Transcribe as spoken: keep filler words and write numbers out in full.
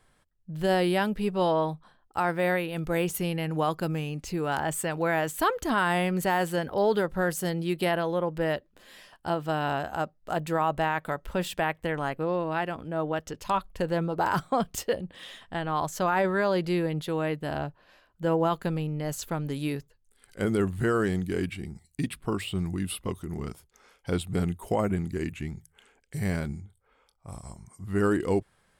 the young people are very embracing and welcoming to us. And whereas sometimes as an older person, you get a little bit of a, a, a drawback or pushback. They're like, oh, I don't know what to talk to them about and, and all. So I really do enjoy the the welcomingness from the youth. And they're very engaging. Each person we've spoken with has been quite engaging and um, very open